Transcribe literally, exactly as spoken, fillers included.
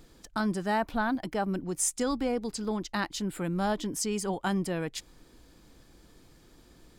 Under their plan, a government would still be able to launch action for emergencies or under a